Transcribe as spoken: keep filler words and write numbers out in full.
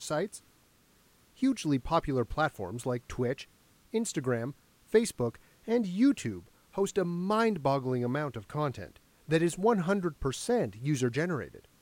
sites. Hugely popular platforms like Twitch, Instagram, Facebook, and YouTube host a mind-boggling amount of content that is one hundred percent user-generated.